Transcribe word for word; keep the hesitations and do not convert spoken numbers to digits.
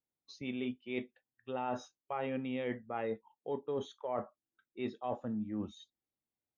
silicate glass pioneered by Otto Scott is often used.